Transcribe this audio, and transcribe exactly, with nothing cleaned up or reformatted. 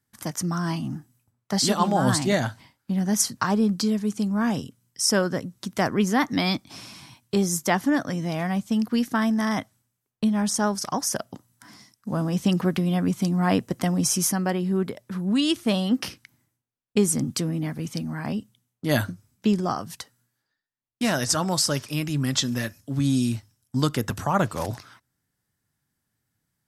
that's mine. That should yeah, be almost, mine. Yeah. You know, that's I didn't do everything right. So that that resentment is definitely there. And I think we find that in ourselves also when we think we're doing everything right, but then we see somebody who we think isn't doing everything right. Yeah. Be loved. Yeah. It's almost like Andy mentioned that we look at the prodigal